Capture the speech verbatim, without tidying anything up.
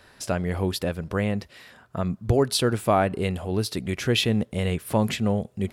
I'm your host, Evan Brand. I'm board certified in holistic nutrition and a functional nutrition